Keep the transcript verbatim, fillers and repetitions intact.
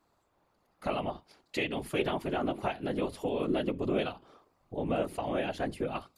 看了吗？这种非常非常的快，那就错，那就不对了。我们防卫啊山区啊。